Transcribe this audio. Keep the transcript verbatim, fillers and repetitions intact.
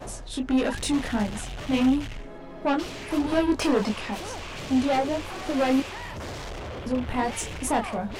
should be of two kinds, namely, one for mere utility cats, and the other for value pets, et cetera.